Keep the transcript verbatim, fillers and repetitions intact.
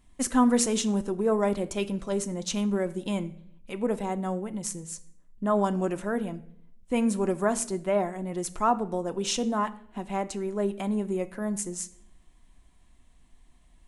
This conversation with the wheelwright had taken place in a chamber of the inn. It would have had no witnesses. No one would have heard him. Things would have rested there, and it is probable that we should not have had to relate any of the occurrences